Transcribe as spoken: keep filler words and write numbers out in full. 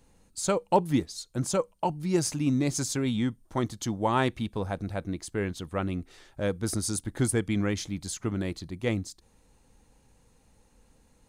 so obvious and so obviously necessary. You pointed to why people hadn't had an experience of running uh, businesses because they've been racially discriminated against.